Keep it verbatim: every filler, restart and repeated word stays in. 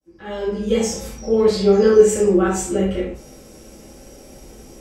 And yes, of course, journalism was like a